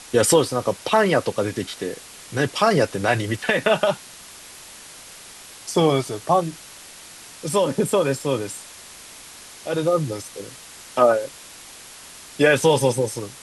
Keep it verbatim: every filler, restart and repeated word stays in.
いや、そうです。なんかパン屋とか出てきて、な、パン屋って何みたいな。そうですよ。パン、そうです、そうです、そうです。あれ何なんですかね。はい。いや、そうそうそうそう。